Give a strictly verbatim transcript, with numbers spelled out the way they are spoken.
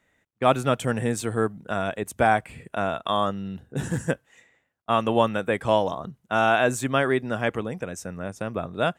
God does not turn his or her uh, its back uh, on on the one that they call on. Uh, as you might read in the hyperlink that I sent last time, blah, blah, blah.